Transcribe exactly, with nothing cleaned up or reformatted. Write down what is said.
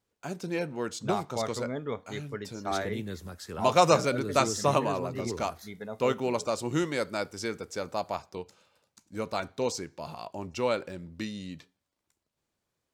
Anthony Edwards, no, nahkasko se Anthony... Mä katson sen nyt tässä samalla, koska toi kuulostaa sun hymiöt näytti siltä, että siellä tapahtuu jotain tosi pahaa. On Joel Embiid.